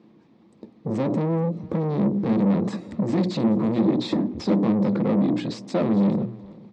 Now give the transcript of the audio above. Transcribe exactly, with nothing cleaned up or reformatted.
Zatem, panie Bernat, zechciej mi powiedzieć, co pan tak robi przez cały dzień?